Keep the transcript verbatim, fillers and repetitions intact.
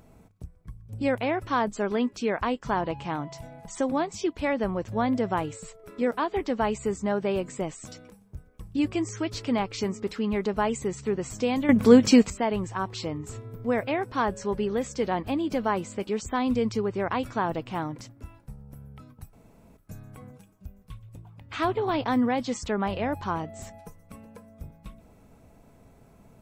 Your AirPods are linked to your iCloud account, so once you pair them with one device, your other devices know they exist. You can switch connections between your devices through the standard Bluetooth settings options, where AirPods will be listed on any device that you're signed into with your iCloud account. How do I unregister my AirPods?